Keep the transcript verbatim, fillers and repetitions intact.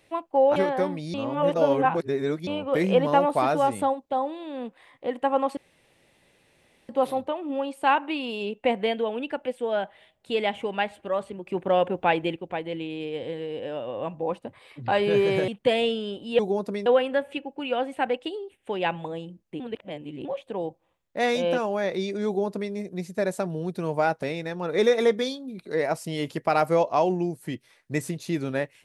uma Ah, eu coisa também, assim, não, uma vez no lugar enorme, Deus, amigo, teu ele tá irmão numa quase. situação tão, ele tava numa situação tão ruim, sabe? Perdendo a única pessoa que ele achou mais próximo que o próprio pai dele, que o pai dele é é uma bosta. Aí e tem e O Gon também. eu ainda fico curiosa em saber quem foi a mãe dele. Ele mostrou. É, É, então, é, e, e o Gon também nem, nem se interessa muito, não vai até, né, mano? Ele, ele é bem, é, assim, equiparável ao, ao Luffy nesse sentido, né?